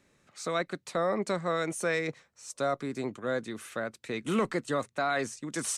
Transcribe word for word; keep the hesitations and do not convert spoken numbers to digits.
So I could turn to her and say, "Stop eating bread, you fat pig. Look at your thighs. You just